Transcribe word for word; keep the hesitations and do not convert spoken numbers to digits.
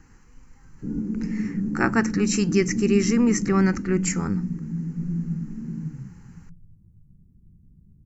как отключить детский режим если он отключен?